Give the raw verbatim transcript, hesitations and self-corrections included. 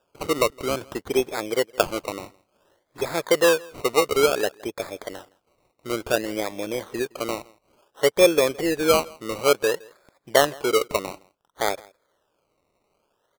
ᱥᱮ ᱞᱟᱹᱠᱛᱤᱭᱟᱱ ᱠᱤᱪᱨᱤᱡ ᱟᱸᱜᱽᱨᱚᱵ ᱛᱟᱦᱮᱸ ᱠᱟᱱᱟ ᱡᱟᱦᱟᱸ ᱠᱚᱫᱚ ᱥᱚᱵᱚᱫ ᱨᱮᱭᱟᱜ ᱞᱟᱹᱠᱛᱤ ᱛᱟᱦᱮᱸ ᱠᱟᱱᱟ। ᱢᱮᱱᱠᱷᱟᱱ ᱤᱧᱟᱹᱜ ᱢᱚᱱᱮ ᱦᱩᱭᱩᱜ ᱠᱟᱱᱟ ᱦᱳᱴᱮᱞ ᱞᱚᱱᱰᱨᱤ ᱨᱮᱭᱟᱜ ᱢᱚᱦᱚᱨ ᱫᱚ ᱵᱟᱝ ᱯᱩᱨᱟᱹᱜ ᱠᱟᱱᱟ ᱟᱨ